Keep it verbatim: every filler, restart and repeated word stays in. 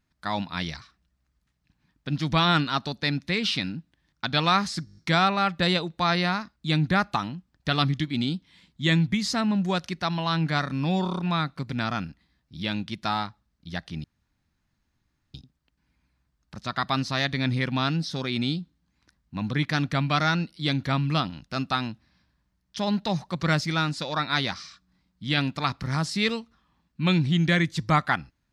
kaum ayah. Pencobaan atau temptation adalah segala daya upaya yang datang dalam hidup ini yang bisa membuat kita melanggar norma kebenaran yang kita yakini. Percakapan saya dengan Herman sore ini memberikan gambaran yang gamblang tentang contoh keberhasilan seorang ayah yang telah berhasil menghindari jebakan